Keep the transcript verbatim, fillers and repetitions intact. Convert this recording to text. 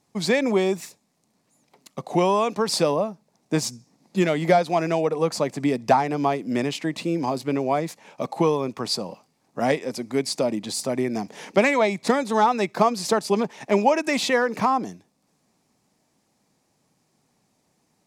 moves in with Aquila and Priscilla. This, you know, you guys want to know what it looks like to be a dynamite ministry team, husband and wife, Aquila and Priscilla, right? That's a good study, just studying them. But anyway, he turns around, they comes, he starts living, and what did they share in common?